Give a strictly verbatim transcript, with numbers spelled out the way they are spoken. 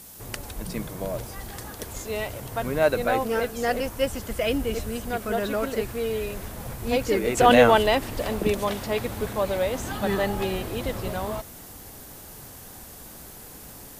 It's improvised. It's, yeah, but we know the know, no, no, this, this is the end. It's really not logical if we eat it. It's only one left, and we won't take it before the race, but yeah. then we eat it, you know.